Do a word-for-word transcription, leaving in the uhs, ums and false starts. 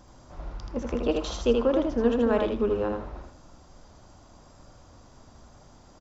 Из каких частей курицы нужно варить бульон?